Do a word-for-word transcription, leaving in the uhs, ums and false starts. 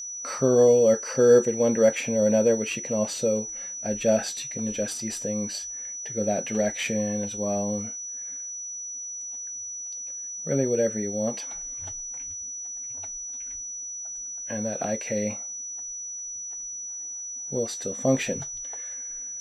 curl or curve in one direction or another, which you can also adjust. You can adjust these things to go that direction as well. Really whatever you want. And that I K will still function.